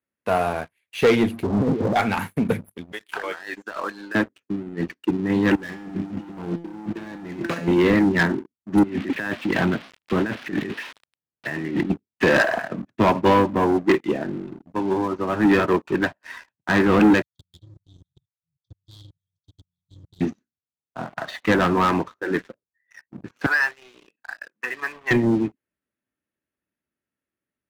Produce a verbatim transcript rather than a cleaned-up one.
أنت شايل كمية يعني عندك في البيت أنا شوية. عايز أقول لك إن الكمية اللي عندي موجودة من أيام يعني دي بتاعتي أنا اتولدت لقيتها، يعني لقيت بتوع بابا وج يعني بابا وهو صغير وكده، عايز أقول لك أشكال أنواع مختلفة، بس أنا يعني دايمًا يعني